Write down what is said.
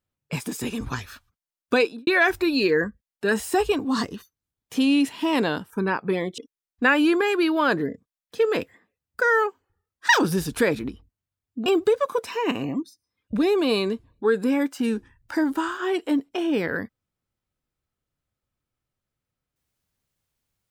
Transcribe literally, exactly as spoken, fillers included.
as the second wife. But year after year, the second wife teased Hannah for not bearing children. Now you may be wondering, Kimair, girl, how is this a tragedy? In biblical times, women were there to provide an heir.